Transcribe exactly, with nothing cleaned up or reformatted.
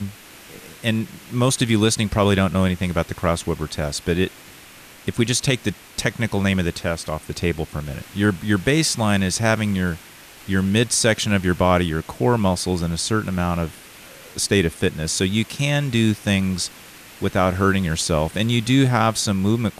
and most of you listening probably don't know anything about the Krauss-Weber test, but it, if we just take the technical name of the test off the table for a minute, your your baseline is having your your midsection of your body, your core muscles, in a certain amount of state of fitness. So you can do things without hurting yourself, and you do have some movement